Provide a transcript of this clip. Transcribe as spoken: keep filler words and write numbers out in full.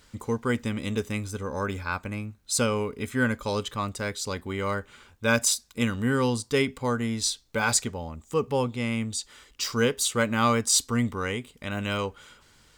incorporate them into things that are already happening. So if you're in a college context like we are, that's intramurals, date parties, basketball and football games, trips. Right now it's spring break, and I know